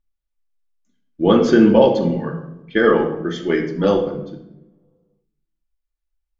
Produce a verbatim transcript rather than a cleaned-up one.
Once in Baltimore, Carol persuades Melvin to